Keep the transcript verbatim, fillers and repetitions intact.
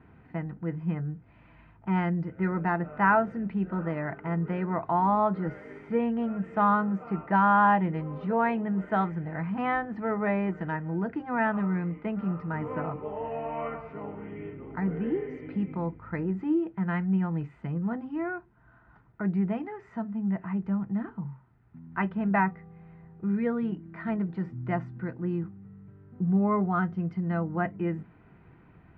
and with him. And there were about a thousand people there, and they were all just singing songs to God and enjoying themselves, and their hands were raised. And I'm looking around the room thinking to myself, are these people crazy and I'm the only sane one here? Or do they know something that I don't know? I came back really kind of just desperately more wanting to know what is